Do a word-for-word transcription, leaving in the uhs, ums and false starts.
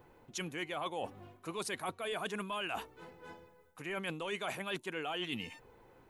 쯤 되게 하고 그것에 가까이 하지는 말라. 그리하면 너희가 행할 길을 알리니